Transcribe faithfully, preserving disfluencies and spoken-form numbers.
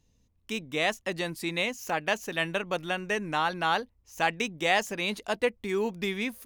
ਕੀ gas agency ਨੇ ਸਾਡਾ cylinder ਬਦਲਣ ਦੇ ਨਾਲ ਨਾਲ ਸਾਡੀ ਗੈਸ ਰੇਂਜ ਅਤੇ ਟਿਊਬ ਦੀ ਵੀ